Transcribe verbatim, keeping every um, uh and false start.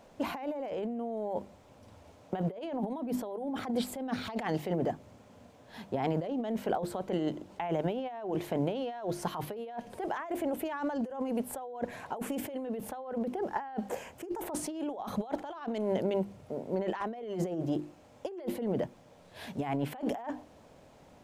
الحاله لانه مبدئيا وهما بيصوروه محدش سمع حاجه عن الفيلم ده. يعني دايما في الاوساط الاعلاميه والفنيه والصحفيه بتبقى عارف انه في عمل درامي بيتصور او في فيلم بيتصور، بتبقى في تفاصيل واخبار طالعه من من من الاعمال اللي زي دي، الا الفيلم ده. يعني فجاه